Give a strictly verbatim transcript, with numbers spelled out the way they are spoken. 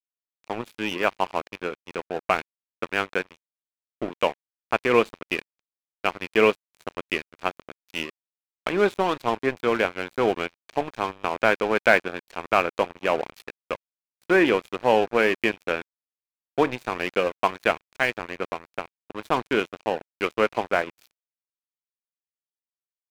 同时也要好好听着你的伙伴怎么样跟你互动，他丢了什么点，然后你丢了什么点，他怎么接。因为双人床边只有两个人，所以我们通常脑袋都会带着很强大的动力要往前走，所以有时候会变成我已经想了一个方向，他也想了一个方向，我们上去的时候有时候会碰在一起。